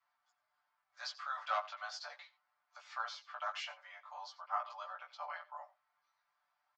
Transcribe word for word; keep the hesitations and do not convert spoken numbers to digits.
This proved optimistic. The first production vehicles were not delivered until April.